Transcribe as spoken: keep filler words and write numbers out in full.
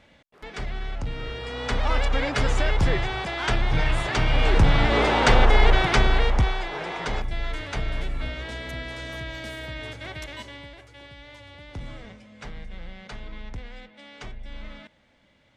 Oh, it's been intercepted.